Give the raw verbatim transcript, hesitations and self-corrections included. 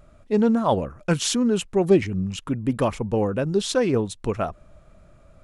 in an hour, as soon as provisions could be got aboard and the sails put up.